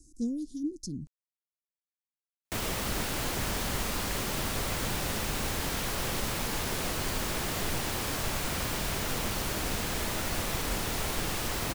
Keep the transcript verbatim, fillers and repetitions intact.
Corey Hamilton.